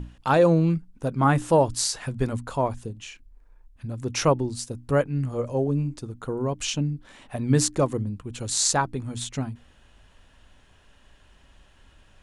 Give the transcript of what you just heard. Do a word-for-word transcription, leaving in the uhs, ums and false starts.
I own that my thoughts have been of Carthage, and of the troubles that threaten her owing to the corruption and misgovernment which are sapping her strength.